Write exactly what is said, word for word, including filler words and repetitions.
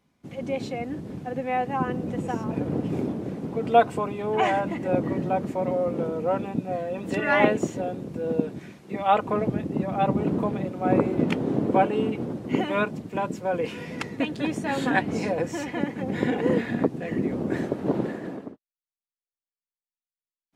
edition of the Marathon des Sables. Good luck for you and uh, good luck for all uh, running uh, M D S, right. And uh, you are you are welcome in my valley, Bergplatz Valley. Thank you so much. Yes. Thank you.